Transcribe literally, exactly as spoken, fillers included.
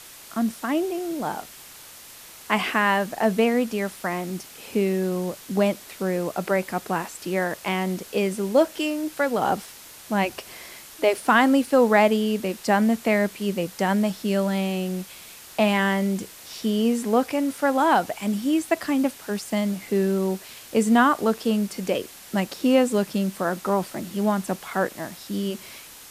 on finding love. I have a very dear friend who went through a breakup last year and is looking for love. Like, they finally feel ready. They've done the therapy. They've done the healing. And he's looking for love. And he's the kind of person who is not looking to date. Like, he is looking for a girlfriend. He wants a partner. He